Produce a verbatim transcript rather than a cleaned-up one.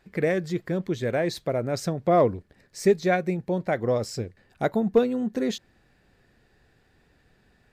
Cred Campos Gerais, Paraná, São Paulo, sediada em Ponta Grossa. Acompanhe um trecho.